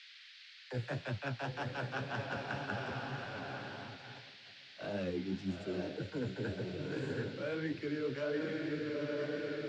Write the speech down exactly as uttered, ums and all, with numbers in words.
Ay, qué chistoso. Bueno, mi querido Javi.